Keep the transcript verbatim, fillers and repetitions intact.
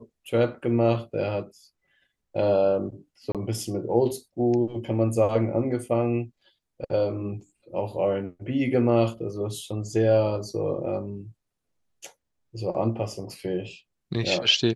Trap gemacht. Er hat ähm, so ein bisschen mit Oldschool, kann man sagen, angefangen. Ähm, auch R und B gemacht. Also ist schon sehr so, ähm, so anpassungsfähig. Nee, ich Ja. verstehe.